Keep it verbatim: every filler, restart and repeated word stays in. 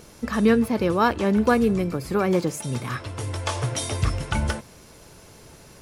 감염 사례와 연관이 있는 것으로 알려졌습니다.